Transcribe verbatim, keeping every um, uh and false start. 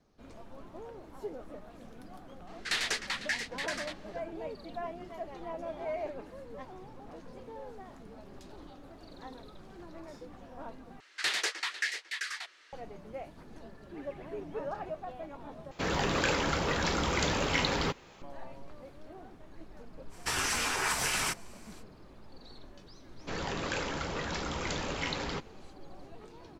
すいません。今一番いい時なので。あのからですね。あ、よかったよかった。